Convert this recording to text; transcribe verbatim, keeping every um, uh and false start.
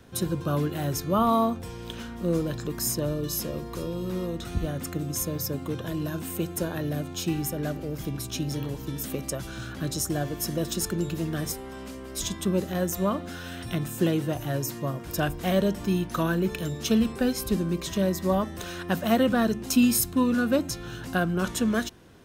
to the bowl as well. Oh, that looks so so good. Yeah, it's gonna be so so good. I love feta, I love cheese, I love all things cheese and all things feta. I just love it. So that's just gonna give a nice texture to it as well, and flavor as well. So I've added the garlic and chili paste to the mixture as well. I've added about a teaspoon of it, um, not too much.